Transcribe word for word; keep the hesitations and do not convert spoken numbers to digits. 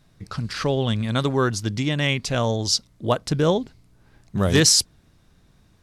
controlling. In other words, the D N A tells what to build. Right. This